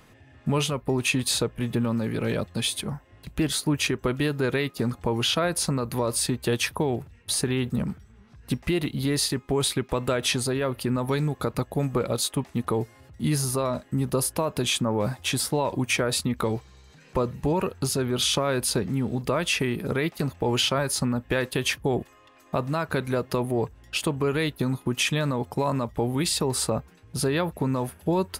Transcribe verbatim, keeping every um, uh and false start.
можно получить с определенной вероятностью. Теперь в случае победы рейтинг повышается на двадцать очков в среднем. Теперь, если после подачи заявки на войну катакомбы отступников из-за недостаточного числа участников подбор завершается неудачей, рейтинг повышается на пять очков. Однако для того, чтобы рейтинг у членов клана повысился, заявку на вход